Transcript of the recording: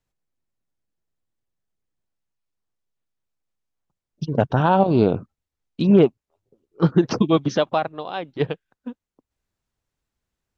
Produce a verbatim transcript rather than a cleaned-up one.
Nggak tahu ya. Iya, coba bisa Parno aja.